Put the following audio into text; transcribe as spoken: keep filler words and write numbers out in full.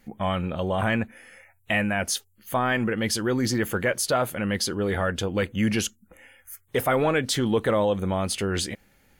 on a line, and that's fine, but it makes it real easy to forget stuff, and it makes it really hard to, like, you just, if I wanted to look at all of the monsters